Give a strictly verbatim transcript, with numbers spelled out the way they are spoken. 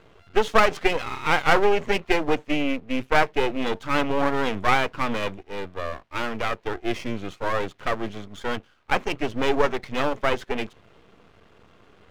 this fight's going. I, I really think that with the, the fact that you know Time Warner and Viacom have, have uh, ironed out their issues as far as coverage is concerned, I think this Mayweather Canelo fight's going to